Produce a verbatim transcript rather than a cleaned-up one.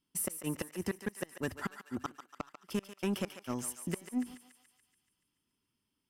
saving thirty-three percent with Prime on barbecue and candles. Then